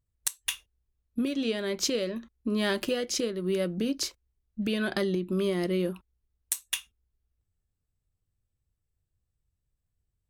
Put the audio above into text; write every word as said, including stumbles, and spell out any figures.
Milion acel nyar ki acel wiye abic bino alip mia aryo.